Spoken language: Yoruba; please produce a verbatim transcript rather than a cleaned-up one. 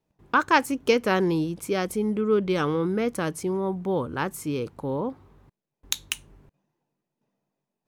Wákàtí kẹta nìyí tí a ti ń dúró de àwọn mẹ́ta tí wọ́n bọ̀ láti Èkó.